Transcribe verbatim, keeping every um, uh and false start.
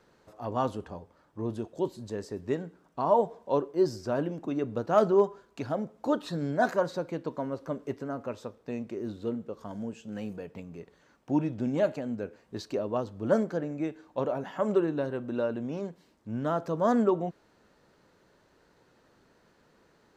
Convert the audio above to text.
आवाज़ उठाओ, रोज़े क़ुद्स जैसे दिन आओ और इस जालिम को ये बता दो कि हम कुछ न कर सके तो कम अज़ कम इतना कर सकते हैं कि इस जुल्म पे खामोश नहीं बैठेंगे, पूरी दुनिया के अंदर इसकी आवाज़ बुलंद करेंगे। और अल्हम्दुलिल्लाह रब्बिल आलमीन नातवान लोगों